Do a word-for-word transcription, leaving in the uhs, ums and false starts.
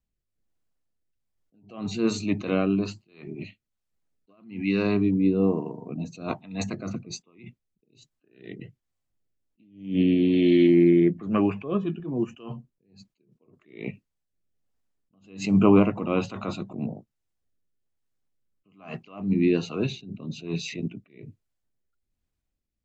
Entonces, literal, este, toda mi vida he vivido en esta, en esta casa que estoy. Este, y pues me gustó, siento que me gustó, este, porque, no sé, siempre voy a recordar esta casa como pues, la de toda mi vida, ¿sabes? Entonces, siento que